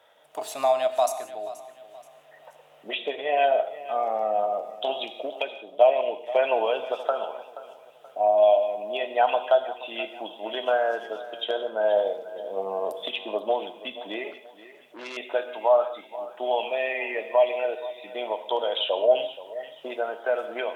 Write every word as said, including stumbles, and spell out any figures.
професионалния баскетбол? Вижте, ние а, този клуб е създаден от фенове за фенове. А, ние няма как да си позволиме да спечелиме а, всички възможни титли и след това да си култуваме и едва ли не да си седим във втория ешалон и да не се развиваме.